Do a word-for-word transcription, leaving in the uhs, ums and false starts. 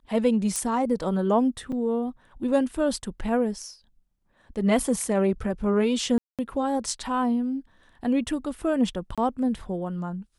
Having decided on a long tour, we went first to Paris. The necessary preparation required time, and we took a furnished apartment for one month.